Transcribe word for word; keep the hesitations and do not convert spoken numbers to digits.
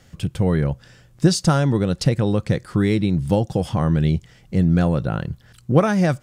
tutorial. This time we're going to take a look at creating vocal harmony in Melodyne. What I have